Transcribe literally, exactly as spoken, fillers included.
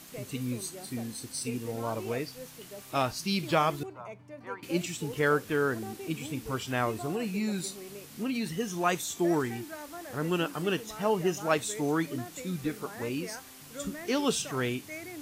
continues to succeed in a lot of ways. Uh, Steve Jobs, very interesting character and interesting personality. So I'm going to use I'm going to use his life story, and I'm going to I'm going to tell his life story in two different ways to illustrate